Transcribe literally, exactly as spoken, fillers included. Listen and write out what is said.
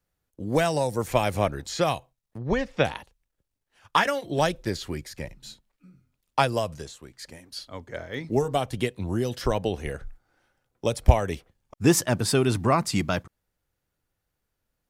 well over five hundred. So, with that, I don't like this week's games. I love this week's games. Okay. We're about to get in real trouble here. Let's party. This episode is brought to you by